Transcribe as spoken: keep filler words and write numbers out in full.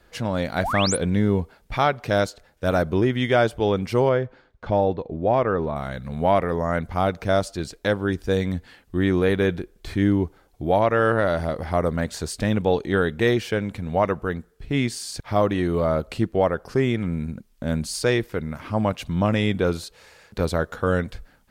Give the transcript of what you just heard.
Fortunately, I found a new podcast that I believe you guys will enjoy called Waterline. Waterline podcast is everything related to water, uh, how to make sustainable irrigation. Can water bring peace? How do you uh, keep water clean and, and safe? And how much money does does our current